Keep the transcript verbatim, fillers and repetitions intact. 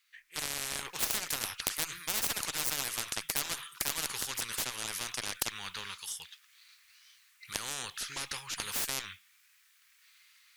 אוספים את הדאטה, כן? מאיזה נקודה זה רלוונטי? כמה, כמה לקוחות זה נחשב רלוונטי להקים מועדון לקוחות? מאות? מה אתה חושב? אלפים?